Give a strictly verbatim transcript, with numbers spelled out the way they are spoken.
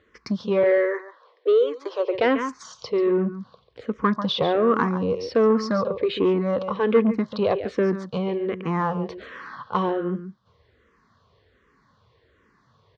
to hear me, to hear the guests, to support the show. I so, so appreciate it. one hundred fifty episodes in, and um,